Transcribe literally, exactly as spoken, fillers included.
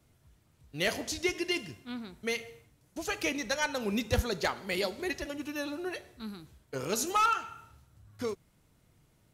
neexut ci dégg-dégg. mais bu fekkee nit da ngaa nangu nit def la jàmm mais yow mérité nga ñu tuddee la nu de. heureusement que.